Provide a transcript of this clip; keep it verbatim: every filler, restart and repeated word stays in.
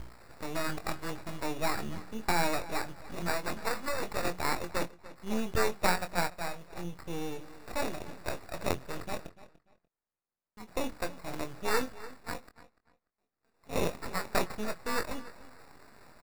to learn every single one all at once. You know, like, what's really good at that is, like, you break down the platforms into payments. Like, okay, so we get Facebook payment. Here's, hey, I'm not liking it for your